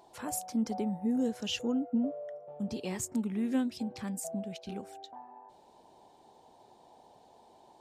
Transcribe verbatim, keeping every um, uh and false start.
fast hinter dem Hügel verschwunden und die ersten Glühwürmchen tanzten durch die Luft.